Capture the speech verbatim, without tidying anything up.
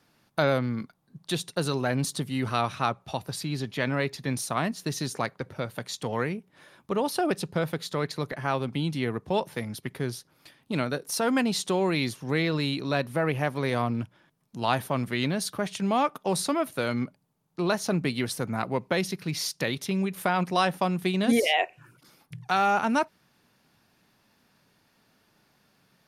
um, just as a lens to view how hypotheses are generated in science, this is like the perfect story. But also it's a perfect story to look at how the media report things, because, you know, that so many stories really led very heavily on life on Venus, question mark, or some of them, less ambiguous than that, were basically stating we'd found life on Venus. Yeah. Uh, and that